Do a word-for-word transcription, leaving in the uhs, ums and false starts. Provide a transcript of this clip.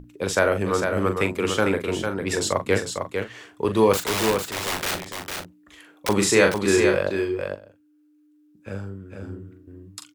eller så här, hur, man, hur man tänker och känner kring vissa saker. saker. Och då, och då om vi ser att du, du um, um,